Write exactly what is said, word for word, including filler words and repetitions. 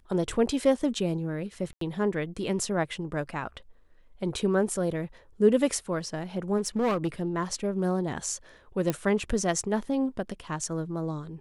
On the twenty-fifth of January, fifteen hundred, the insurrection broke out, and two months later, Ludovic Sforza had once more become master of Milaness, where the French possessed nothing but the castle of Milan.